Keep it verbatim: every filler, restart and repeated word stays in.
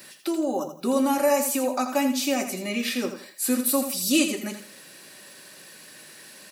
Что? Дон Орасио окончательно решил, Сырцов едет на...